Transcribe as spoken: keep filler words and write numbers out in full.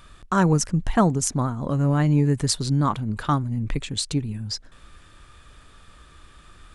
I was compelled to smile, although I knew that this was not uncommon in picture studios.